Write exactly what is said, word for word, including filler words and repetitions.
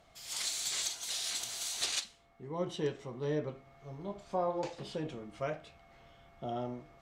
You won't see it from there, but I'm not far off the centre in fact. Um,